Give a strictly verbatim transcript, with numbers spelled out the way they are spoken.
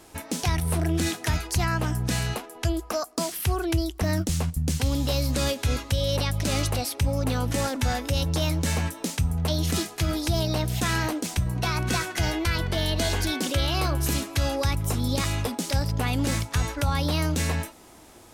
Iar furnica cheamă încă o furnică. Unde-s doi puterea crește, spune o vorbă veche. Ei fi tu elefant, dar dacă n-ai perechi greu, situația e tot mai mult a ploaie.